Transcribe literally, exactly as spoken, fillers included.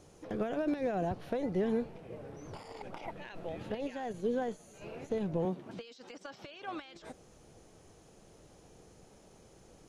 Agora vai melhorar, com fé em Deus, né? Tá bom. Fé em Jesus vai ser bom. Desde terça-feira, o médico...